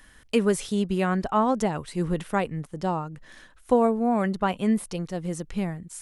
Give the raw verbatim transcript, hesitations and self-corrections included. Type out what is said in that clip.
It was he beyond all doubt who had frightened the dog, forewarned by instinct of his appearance.